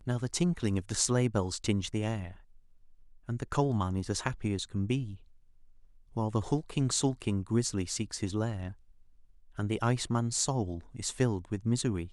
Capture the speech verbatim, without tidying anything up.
Now the tinkling of the sleigh bells tinge the air, and the coal man is as happy as can be, while the hulking sulking grizzly seeks his lair, and the iceman's soul is filled with misery.